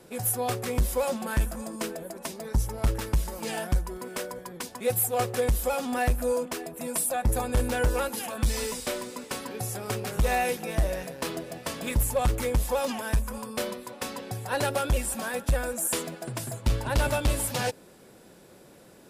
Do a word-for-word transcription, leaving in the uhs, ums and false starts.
It's working for my good. Everything is working for yeah. my good. It's working for my good. Things are turning around for me. Yeah, yeah. It's working for my good. I never miss my chance. I never miss my